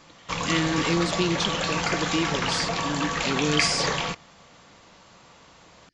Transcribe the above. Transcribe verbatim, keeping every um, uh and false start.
and it was being trucked up to the beavers. And it was